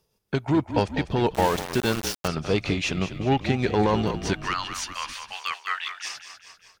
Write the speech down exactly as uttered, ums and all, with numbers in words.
A group of people or students on vacation walking along the grounds of other buildings.